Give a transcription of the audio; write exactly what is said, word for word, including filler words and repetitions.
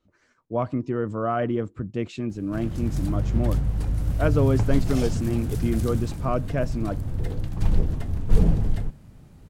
walking through a variety of predictions and rankings and much more. As always, thanks for listening. If you enjoyed this podcast and like